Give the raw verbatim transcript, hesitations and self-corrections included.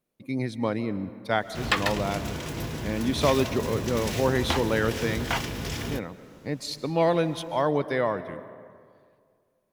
making his money and taxes and all that. And you saw the, the Jorge Soler thing. You know, it's the Marlins are what they are, dude.